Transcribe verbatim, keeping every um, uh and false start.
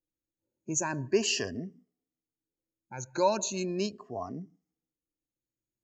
His ambition, as God's unique one,